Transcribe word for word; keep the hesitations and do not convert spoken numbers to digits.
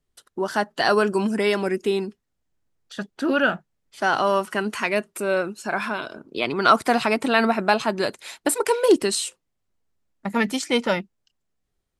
واخدت اول جمهورية مرتين. شطورة. فاه كانت حاجات آه، بصراحة يعني من اكتر الحاجات اللي انا بحبها لحد دلوقتي، بس ما كملتش. ما كملتيش ليه طيب؟